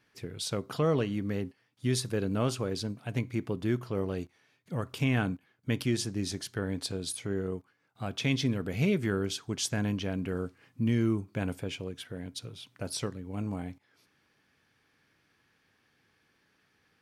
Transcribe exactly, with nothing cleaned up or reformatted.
to. So clearly you made use of it in those ways. And I think people do clearly or can make use of these experiences through uh, changing their behaviors, which then engender new beneficial experiences. That's certainly one way.